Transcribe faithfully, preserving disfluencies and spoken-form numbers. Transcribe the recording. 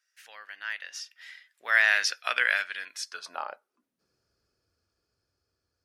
for rhinitis, whereas other evidence does not.